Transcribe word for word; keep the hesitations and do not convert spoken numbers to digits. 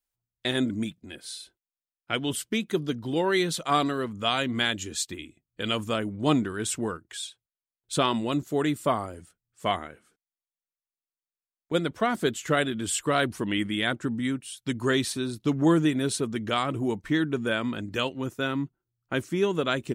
and meekness. I will speak of the glorious honor of thy majesty and of thy wondrous works. Psalm one forty-five, five. When the prophets try to describe for me the attributes, the graces, the worthiness of the God who appeared to them and dealt with them, I feel that I can